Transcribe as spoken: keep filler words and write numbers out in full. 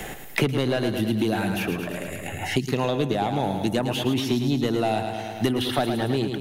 Che bella legge di bilancio, eh, finché non la vediamo, vediamo solo i segni della, dello sfarinamento.